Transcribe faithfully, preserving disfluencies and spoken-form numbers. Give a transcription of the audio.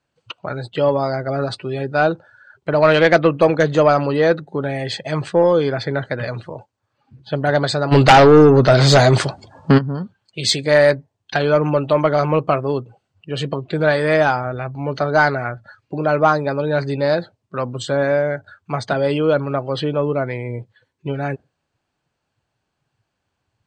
quan és jove, que acabes d'estudiar i tal, però bueno, jo crec que tothom que és jove de Mollet coneix Enfo i les eines que té Enfo. Sempre que m'he de muntar alguna cosa, t'adreces a Enfo. Uh-huh. I sí que t'ajuda un muntó perquè vas molt perdut. Jo si puc tindre la idea, les moltes ganes, puc anar al banc i em donin els diners, però potser m'estavello i el meu negoci no dura ni, ni un any.